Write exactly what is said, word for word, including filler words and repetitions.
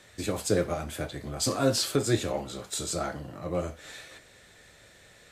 sich oft selber anfertigen lassen, als Versicherung sozusagen. Aber